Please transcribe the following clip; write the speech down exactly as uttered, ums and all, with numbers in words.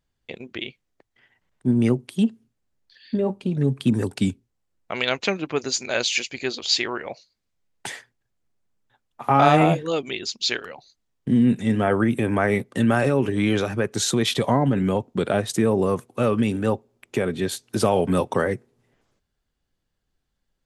and B. Milky? Milky, milky, milky. I mean, I'm tempted to put this in S just because of cereal. I I love me some cereal. mm, in my re in my in my elder years, I've had to switch to almond milk, but I still love. Well, I mean, milk kind of just is all milk, right?